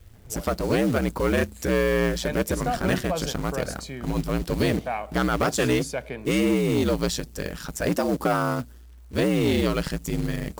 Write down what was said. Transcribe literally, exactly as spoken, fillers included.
שפת הורים, ואני קולט שבעצם המחנכת ששמעתי עליה המון דברים טובים, גם מהבת שלי, היא לובשת חצאית ארוכה, והיא הולכת עם